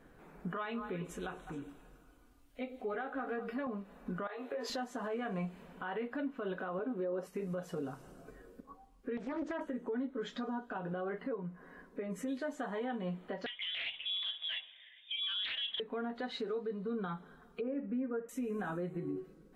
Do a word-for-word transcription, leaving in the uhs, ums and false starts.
Drawing pens लागतील. एक कोरा कागद घेऊन ड्रॉइंग पेन्सच्या सहाय्याने आरेखन फलकावर व्यवस्थित बसवला. प्रिझमचा त्रिकोणी पृष्ठभाग कागदावर ठेवून पेन्सिलच्या सहाय्याने त्याच्या त्रिकोणाच्या शिरोबिंदूंना ए, बी व सी नावे दिली.